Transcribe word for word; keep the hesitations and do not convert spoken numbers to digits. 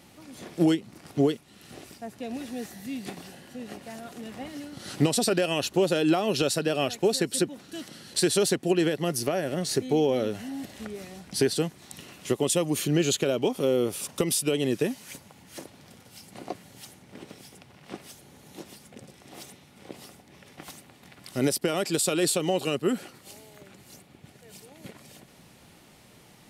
Oui, oui. Parce que moi, je me suis dit, j'ai quarante-neuf ans, là. Non, ça, ça dérange pas. L'âge, ça dérange pas. C'est pour tout. C'est ça, c'est pour les vêtements d'hiver, hein. C'est pas... Euh... Euh... C'est ça. Je vais continuer à vous filmer jusqu'à là-bas, euh, comme si de rien n'était. En espérant que le soleil se montre un peu.